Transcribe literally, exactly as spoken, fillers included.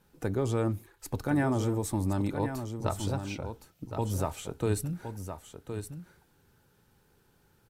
Tego, że spotkania Tego, na żywo są z nami od zawsze. Zawsze. Od, od zawsze. To jest od zawsze. To jest